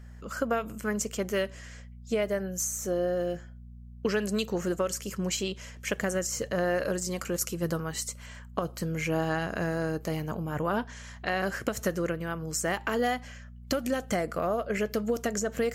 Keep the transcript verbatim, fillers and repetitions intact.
Chyba w momencie, kiedy jeden z urzędników dworskich musi przekazać rodzinie królewskiej wiadomość o tym, że Diana umarła. Chyba wtedy uroniła muzę, ale to dlatego, że to było tak zaprojektowane,